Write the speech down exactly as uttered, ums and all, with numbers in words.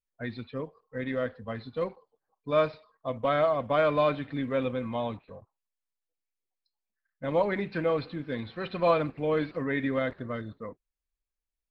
isotope, radioactive isotope, plus a, bio, a biologically relevant molecule. And what we need to know is two things. First of all, it employs a radioactive isotope.